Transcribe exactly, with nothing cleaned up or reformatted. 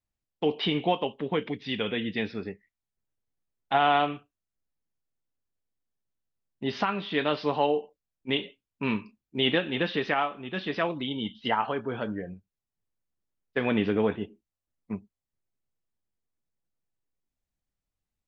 都听过都不会不记得的一件事情。嗯，你上学的时候，你嗯，你的你的学校，你的学校离你家会不会很远？先问你这个问题。嗯